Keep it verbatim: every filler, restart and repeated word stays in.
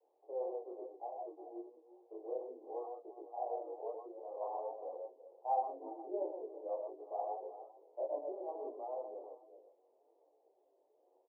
character, the attributes, the way he works, the pattern of working in our lives, and how he reveals himself in the Bible. And then I remind us